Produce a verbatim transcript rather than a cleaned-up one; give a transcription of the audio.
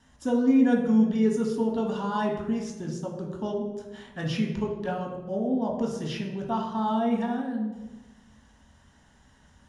Zelina Gooby is a sort of high priestess of the cult, and she put down all opposition with a high hand.